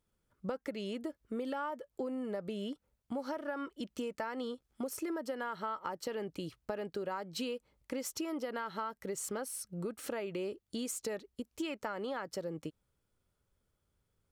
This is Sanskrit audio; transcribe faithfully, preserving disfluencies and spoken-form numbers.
बक्रीद्, मिलाद् उन् नबी, मुहर्रम् इत्येतानि मुस्लिमजनाः आचरन्ति, परन्तु राज्ये क्रिस्टियन् जनाः क्रिस्मस्, गुड् फ्रैडे, ईस्टर् इत्येतानि आचरन्ति।